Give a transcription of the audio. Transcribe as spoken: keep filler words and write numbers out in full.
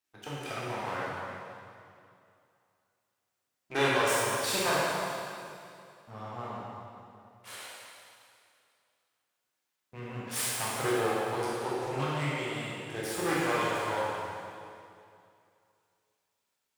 좀 다른 건가요? 네, 맞습니다. 친하죠. 음. 아, 그리고 거기서 또 부모님이 되게 술을 좋아하셔서